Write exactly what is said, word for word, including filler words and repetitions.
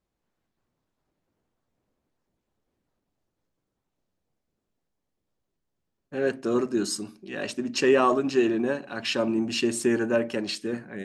Evet, doğru diyorsun. Ya işte bir çayı alınca eline akşamleyin bir şey seyrederken işte